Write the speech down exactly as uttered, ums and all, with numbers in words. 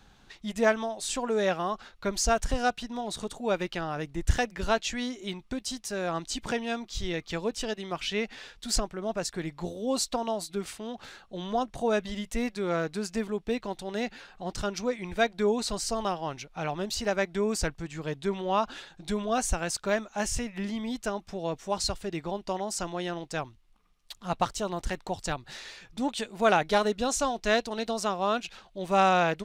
idéalement sur le R un. Comme ça, très rapidement, on se retrouve avec, un, avec des trades gratuits et une petite, euh, un petit premium qui est, qui est retiré du marché, tout simplement parce que les grosses tendances de fond ont moins de probabilité de, euh, de se développer quand on est en train de jouer une vague de hausse en sein d'un range. Alors même si la vague de hausse, elle peut durer deux mois, deux mois, ça reste quand même assez limite hein, pour euh, pouvoir surfer des grandes tendances à moyen long terme, à partir d'un trade court terme. Donc voilà, gardez bien ça en tête, on est dans un range, on va...